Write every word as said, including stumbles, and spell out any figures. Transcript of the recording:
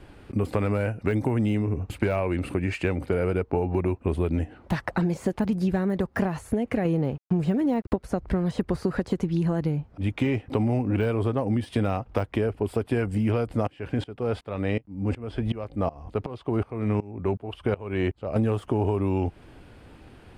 dostaneme venkovním spirálovým schodištěm, které vede po obvodu rozhledny. Tak a my se tady díváme do krásné krajiny. Můžeme nějak popsat pro naše posluchače ty výhledy? Díky tomu, kde je rozhledna umístěna, tak je v podstatě výhled na všechny světové strany. Můžeme se dívat na Tepelskou vrchovinu, Doupovské hory, třeba Andělskou horu.